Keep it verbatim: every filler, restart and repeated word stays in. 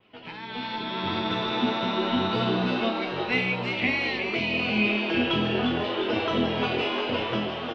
Things can be